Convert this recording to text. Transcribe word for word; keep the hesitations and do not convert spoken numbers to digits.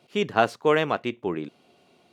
সি ধাস্কৰে মাটিত পৰিল।